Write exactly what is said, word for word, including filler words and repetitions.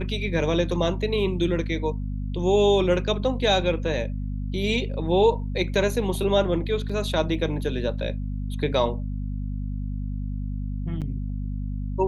लड़की के घर वाले तो मानते नहीं हिंदू लड़के को, तो वो लड़का बताऊं क्या करता है कि वो एक तरह से मुसलमान बन के उसके साथ शादी करने चले जाता है उसके गाँव। तो